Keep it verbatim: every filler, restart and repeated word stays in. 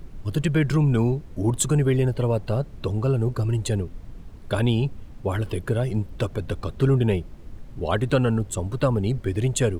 మొదటి బెడ్రూమ్ను ఊడ్చుకుని వెళ్ళిన తర్వాత దొంగలను గమనించాను, కానీ వాళ్ళ దగ్గర ఇంత పెద్ద కత్తులుండినాయి. వాటితో నన్ను చంపుతామని బెదిరించారు.